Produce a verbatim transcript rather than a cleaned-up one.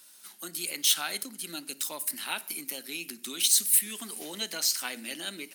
und die Entscheidung, die man getroffen hat, in der Regel durchzuführen, ohne dass drei Männer mit